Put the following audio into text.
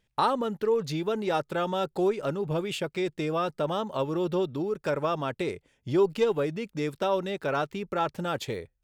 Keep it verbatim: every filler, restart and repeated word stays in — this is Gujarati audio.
આ મંત્રો જીવનયાત્રામાં કોઈ અનુભવી શકે તેવાં તમામ અવરોધો દૂર કરવા માટે યોગ્ય વૈદિક દેવતાઓને કરાતી પ્રાર્થના છે.